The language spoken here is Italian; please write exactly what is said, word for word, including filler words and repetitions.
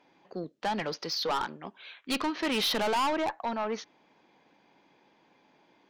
Calcutta, nello stesso anno, gli conferisce la laurea honoris